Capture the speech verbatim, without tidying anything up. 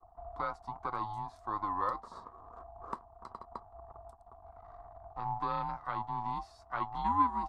plastic that I use for the rods. And then I do this. I glue everything